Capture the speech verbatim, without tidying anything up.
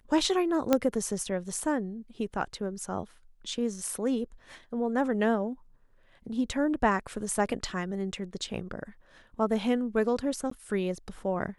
Why should I not look at the sister of the sun? He thought to himself. She is asleep, and will never know. And he turned back for the second time and entered the chamber, while the hen wriggled herself free as before.